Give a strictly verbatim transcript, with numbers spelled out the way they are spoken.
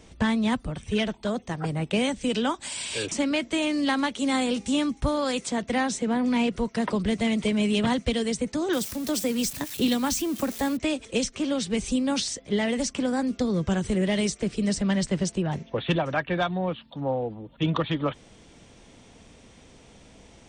España, por cierto, también hay que decirlo, es. se mete en la máquina del tiempo, echa atrás, se va a una época completamente medieval, pero desde todos los puntos de vista, y lo más importante es que los vecinos, la verdad es que lo dan todo para celebrar este fin de semana, este festival. Pues sí, la verdad que damos como cinco siglos